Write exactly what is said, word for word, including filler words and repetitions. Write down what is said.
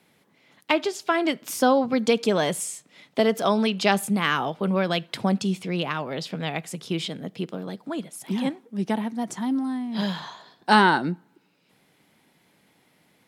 I just find it so ridiculous that it's only just now when we're like twenty-three hours from their execution that people are like, wait a second. Yeah, we got to have that timeline. um,